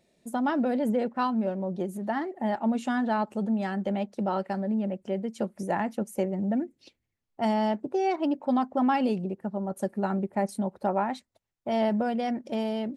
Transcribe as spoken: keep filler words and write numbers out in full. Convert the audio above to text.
O zaman böyle zevk almıyorum o geziden. Ee, ama şu an rahatladım yani. Demek ki Balkanların yemekleri de çok güzel. Çok sevindim. Ee, bir de hani konaklamayla ilgili kafama takılan birkaç nokta var. Ee, böyle e,